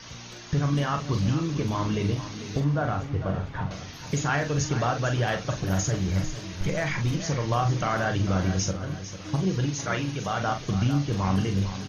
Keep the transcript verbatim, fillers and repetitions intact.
फिर हमने आपको दीन के मामले में उम्दा रास्ते पर रखा। इस आयत और इसके बाद वाली आयत का खुलासा ये है कि ए हबीब सल्लल्लाहु तआला अलैहि वसल्लम, हमने बनी इसराइल के बाद आपको दीन के मामले में